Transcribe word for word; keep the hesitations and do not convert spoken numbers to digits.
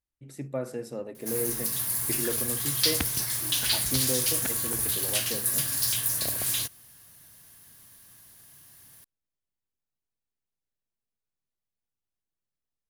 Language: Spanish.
Sí pasa eso, de que luego dicen que si lo conociste haciendo eso, eso es lo que te lo va a hacer, ¿no?